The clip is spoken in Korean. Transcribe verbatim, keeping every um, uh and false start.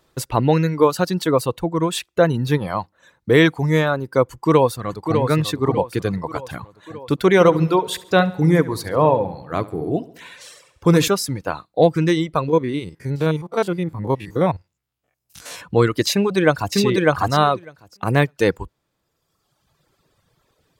그래서 밥 먹는 거 사진 찍어서 톡으로 식단 인증해요. 매일 공유해야 하니까 부끄러워서라도 건강식으로 먹게 되는 것 같아요. 도토리 여러분도 식단 공유해보세요 라고 보내주셨습니다. 어 근데 이 방법이 굉장히 효과적인 방법이고요. 뭐 이렇게 친구들이랑 같이 친구들이랑 안 할 때 보통